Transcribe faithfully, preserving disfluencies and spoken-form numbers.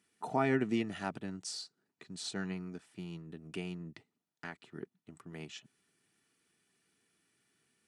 inquired of the inhabitants concerning the fiend and gained accurate information.